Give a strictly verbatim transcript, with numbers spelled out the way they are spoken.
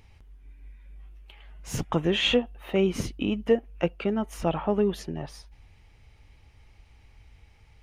Seqdec Face I D akken ad tserrḥeḍ i usnas.